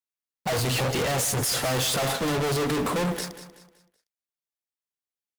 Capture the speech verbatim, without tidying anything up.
Also ich habe die ersten zwei Staffeln oder so geguckt.